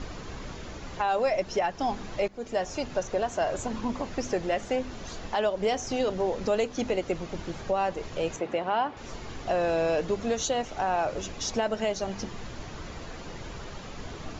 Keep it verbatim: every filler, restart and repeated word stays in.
Ah ouais, et puis attends, écoute la suite parce que là, ça, ça va encore plus te glacer. Alors bien sûr, bon, dans l'équipe, elle était beaucoup plus froide, et etc. Euh, donc le chef a, je, je l'abrège un petit peu.